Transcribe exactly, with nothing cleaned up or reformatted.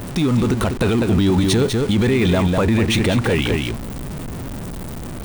ൊൻപത് കട്ടകൾ ഉപയോഗിച്ച് ഇവരെയെല്ലാം പരിരക്ഷിക്കാൻ കഴിയും.